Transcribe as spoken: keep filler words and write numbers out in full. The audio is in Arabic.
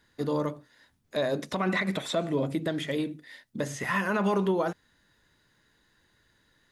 اداره. آه، طبعا دي حاجه تحسب له، اكيد ده مش عيب. بس ها- انا برضو